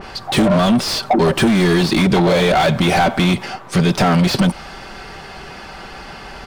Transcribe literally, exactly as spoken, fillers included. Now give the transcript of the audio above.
two months or two years, either way, I'd be happy for the time we spent.